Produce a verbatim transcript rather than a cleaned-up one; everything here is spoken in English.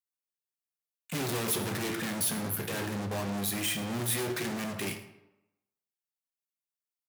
He was also the great-grandson of Italian-born musician Muzio Clementi.